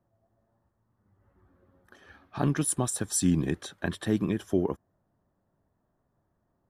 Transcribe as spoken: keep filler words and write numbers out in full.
Hundreds must have seen it and taken it for a